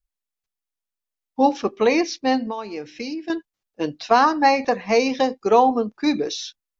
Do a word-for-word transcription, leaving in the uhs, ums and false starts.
Hoe ferpleatst men mei jin fiven in twa meter hege grommen kubus?